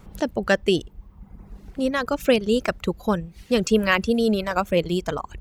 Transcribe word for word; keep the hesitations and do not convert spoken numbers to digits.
แต่ปกตินิน่าก็เฟรนลี่กับทุกคนอย่างทีมงานที่นี่นิน่าก็เฟรนลี่ตลอด